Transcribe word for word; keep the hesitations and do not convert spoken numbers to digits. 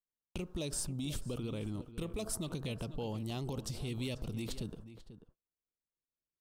Triplex beef burger ആയിരുന്നു. Triplex എന്നൊക്കെ കേട്ടപ്പോൾ ഞാൻ കുറച്ച് ഹെവിയാ പ്രതീക്ഷിച്ചത്.